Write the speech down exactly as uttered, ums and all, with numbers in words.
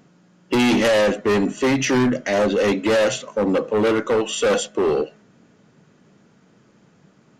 He has been featured as a guest on the Political Cesspool.